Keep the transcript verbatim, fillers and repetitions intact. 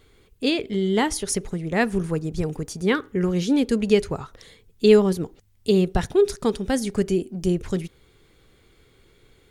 Et là, sur ces produits-là, vous le voyez bien au quotidien, l'origine est obligatoire. Et heureusement. Et par contre, quand on passe du côté des produits